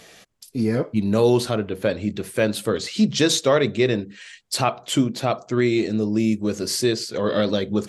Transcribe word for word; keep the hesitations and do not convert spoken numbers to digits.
Yep. He knows how to defend. He defends first. He just started getting top two, top three in the league with assists or, or like with